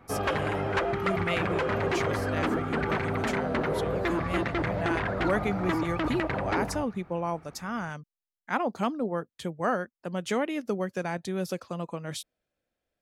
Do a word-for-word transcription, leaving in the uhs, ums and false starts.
So you may be more trusted after you're working with your, so you come in and you're not working with your people. I tell people all the time, I don't come to work to work. The majority of the work that I do as a clinical nurse